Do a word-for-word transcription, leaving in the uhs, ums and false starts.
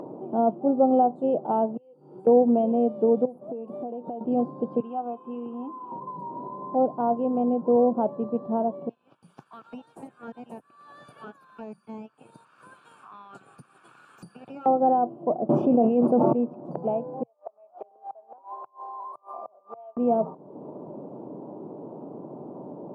फूल बंगला के आगे दो मैंने दो दो पेड़ खड़े कर दिए, उस पर चिड़िया बैठी हुई हैं और आगे मैंने दो हाथी बिठा रखे और बीच में आने लगे पास बैठ जाएंगे। और वीडियो अगर आपको अच्छी लगे तो प्लीज़ लाइक से कमेंट जरूर करना। मैं भी आप